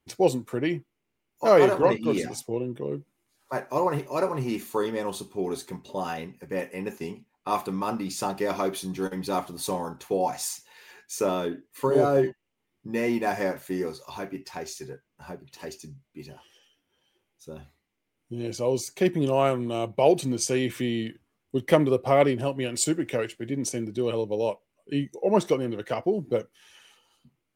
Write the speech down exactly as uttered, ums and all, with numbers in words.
It wasn't pretty. Oh, yeah, Grant got to the Sporting Globe. Mate, I don't want to. I don't want to hear Fremantle supporters complain about anything after Monday sunk our hopes and dreams after the siren twice. So, Freo, yeah. Now you know how it feels. I hope you tasted it. I hope it tasted bitter. So, yes, I was keeping an eye on uh, Bolton to see if he would come to the party and help me out in Supercoach, but he didn't seem to do a hell of a lot. He almost got the end of a couple, but